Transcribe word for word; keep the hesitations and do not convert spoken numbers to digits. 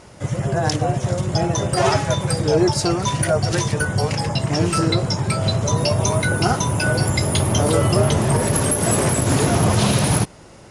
eight seven nine zero